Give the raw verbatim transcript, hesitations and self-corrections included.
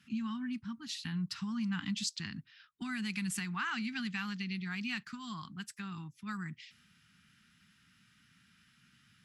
you already published and totally not interested? Or are they going to say, wow, you really validated your idea. Cool. Let's go forward.